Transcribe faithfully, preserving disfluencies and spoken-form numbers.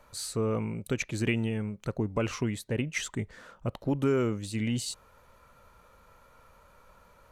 с точки зрения такой большой исторической, откуда взялись